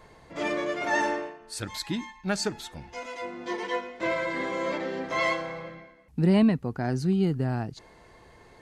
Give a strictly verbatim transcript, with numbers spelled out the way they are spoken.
Srpski na srpskom. Vreme pokazuje da